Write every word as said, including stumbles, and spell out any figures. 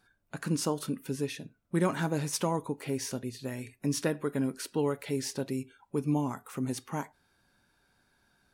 a consultant physician. We don't have a historical case study today. Instead, we're going to explore a case study with Mark from his practice.